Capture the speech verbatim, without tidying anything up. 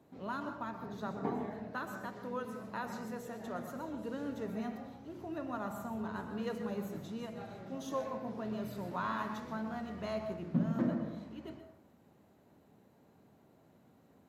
lá no Parque do Japão, das quatorze às dezessete horas. Será um grande evento em comemoração mesmo a esse dia, com show com a companhia SOAT, com a Nani Becker e banda.